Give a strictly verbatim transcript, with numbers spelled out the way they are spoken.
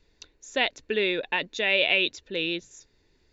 Set blue at J eight, please.